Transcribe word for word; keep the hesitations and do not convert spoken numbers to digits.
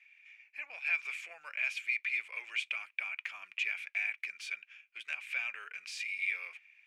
And we'll have the former S V P of Overstock dot com, Jeff Atkinson, who's now founder and C E O of